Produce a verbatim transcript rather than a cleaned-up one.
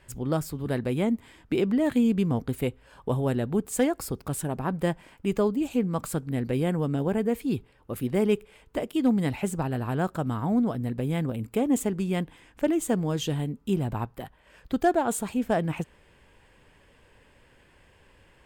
حزب الله صدور البيان بإبلاغه بموقفه، وهو لابد سيقصد قصر بعبدة لتوضيح المقصد من البيان وما ورد فيه، وفي ذلك تأكيد من الحزب على العلاقة مع عون، وأن البيان وإن كان سلبيا فليس موجها إلى بعبدة. تتابع الصحيفة أن حزب